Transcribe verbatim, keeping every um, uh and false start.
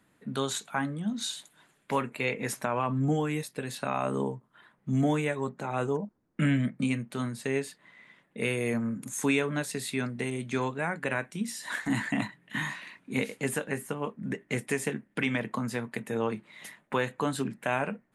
dos años porque estaba muy estresado, muy agotado y entonces eh, fui a una sesión de yoga gratis. Eh, Eso, eso, este es el primer consejo que te doy. Puedes consultar